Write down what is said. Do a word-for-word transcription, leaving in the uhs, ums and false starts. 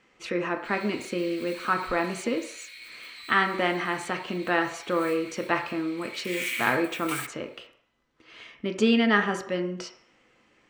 through her pregnancy with hyperemesis and then her second birth story to Beckham, which is very traumatic. Nadine and her husband